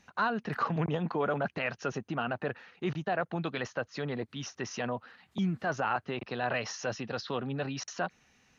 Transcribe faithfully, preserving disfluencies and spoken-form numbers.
altre comuni ancora una terza settimana per evitare appunto che le stazioni e le piste siano intasate e che la ressa si trasformi in rissa.